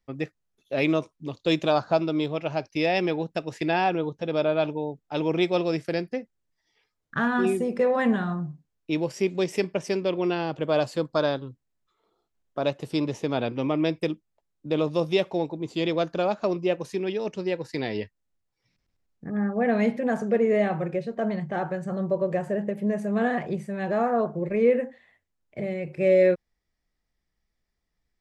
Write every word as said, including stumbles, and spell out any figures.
ahí no, no estoy trabajando en mis otras actividades, me gusta cocinar, me gusta preparar algo, algo rico, algo diferente. Ah, Y, sí, qué bueno. y voy, sí- voy siempre haciendo alguna preparación para, el- para este fin de semana. Normalmente el- de los dos días, como mi señora igual trabaja, un día cocino yo, otro día cocina ella. Ah, bueno, me diste una súper idea, porque yo también estaba pensando un poco qué hacer este fin de semana y se me acaba de ocurrir eh, que